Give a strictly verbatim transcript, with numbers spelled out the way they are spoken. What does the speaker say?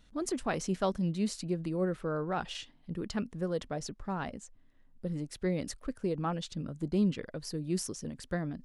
Once or twice he felt induced to give the order for a rush, and to attempt the village by surprise, but his experience quickly admonished him of the danger of so useless an experiment.